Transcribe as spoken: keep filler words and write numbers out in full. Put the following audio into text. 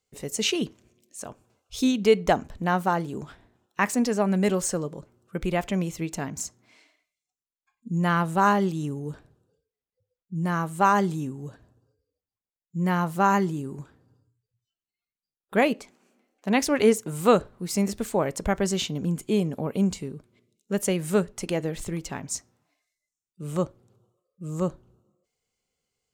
if it's a she. So, he did dump, navaliu. Accent is on the middle syllable. Repeat after me three times. Navaliu. Navaliu. Navaliu. Great. The next word is v. We've seen this before. It's a preposition. It means in or into. Let's say v together three times. V. V.